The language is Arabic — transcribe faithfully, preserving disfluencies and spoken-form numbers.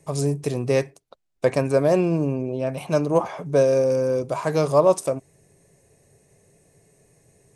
حافظين الترندات. فكان زمان يعني احنا نروح ب... بحاجة غلط